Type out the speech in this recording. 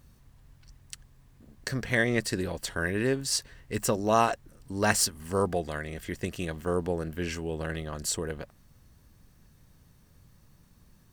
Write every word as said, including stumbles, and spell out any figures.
comparing it to the alternatives, it's a lot less verbal learning. If you're thinking of verbal and visual learning on sort of